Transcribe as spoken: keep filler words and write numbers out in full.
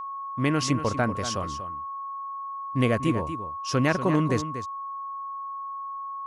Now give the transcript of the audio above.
menos importantes son: negativo, soñar con un des